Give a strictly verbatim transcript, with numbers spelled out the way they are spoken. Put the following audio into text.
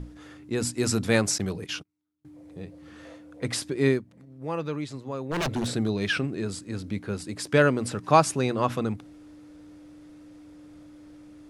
is, is advanced simulation. Okay? Exp- uh, one of the reasons why I want to do simulation is, is because experiments are costly and often imp-